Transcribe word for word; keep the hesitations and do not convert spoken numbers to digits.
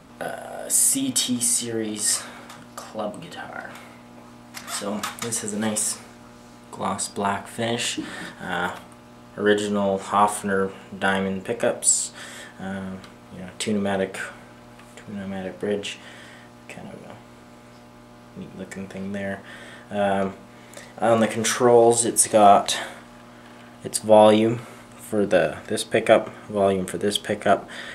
uh, C T series club guitar. So this has a nice gloss black finish, uh, original Hofner diamond pickups, uh, you know, two pneumatic, two pneumatic bridge, kind of a neat looking thing there. Um, on the controls, it's got its volume for the this pickup, volume for this pickup,